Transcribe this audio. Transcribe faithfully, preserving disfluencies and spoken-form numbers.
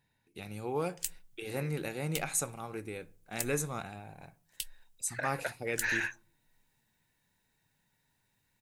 يعني هو بيغني الاغاني احسن من عمرو دياب. انا لازم أ- اسمعك الحاجات دي.